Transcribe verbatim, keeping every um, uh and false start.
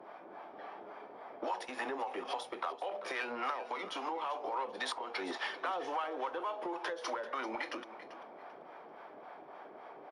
What is the name of the hospital? Up till now, for you to know how corrupt this country is. That's why whatever protest we are doing, we need to